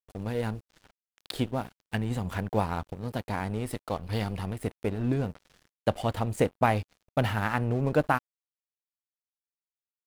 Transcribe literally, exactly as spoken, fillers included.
ผมพยายามคิดว่าอันนี้สำคัญกว่าผมต้องจัดการอันนี้เสร็จก่อนพยายามทำให้เสร็จเป็นเรื่องแต่พอทำเสร็จไปปัญหาอันนู้นมันก็ตาม